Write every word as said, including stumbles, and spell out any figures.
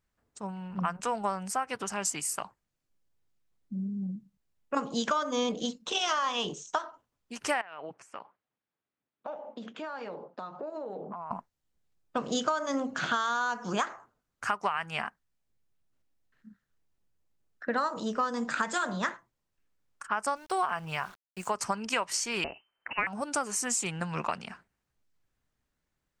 좀 안 음, 좋은 건 싸게도 살 수 있어. 음. 그럼 이거는 이케아에 있어? 이케아에 없어. 어, 이케아에 없다고? 어, 그럼 이거는 가구야? 가구 아니야. 그럼 이거는 가전이야? 가전도 아니야. 이거 전기 없이 그냥 혼자서 쓸 수 있는 물건이야.